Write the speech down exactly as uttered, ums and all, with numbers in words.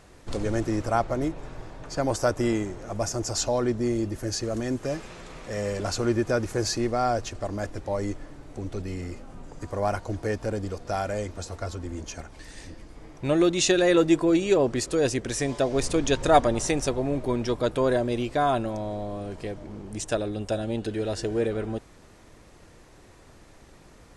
Ovviamente di Trapani, siamo stati abbastanza solidi difensivamente e la solidità difensiva ci permette poi appunto di, di provare a competere, di lottare e in questo caso di vincere. Non lo dice lei, lo dico io, Pistoia si presenta quest'oggi a Trapani senza comunque un giocatore americano che, vista l'allontanamento di Olaseguere per motivi